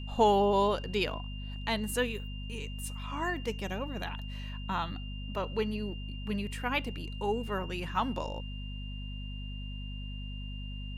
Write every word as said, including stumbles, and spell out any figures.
whole deal. And so you, it's hard to get over that. Um, but when you when you try to be overly humble,